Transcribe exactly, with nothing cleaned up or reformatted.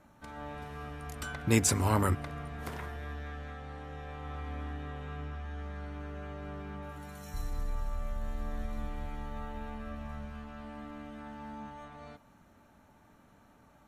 Need some armor.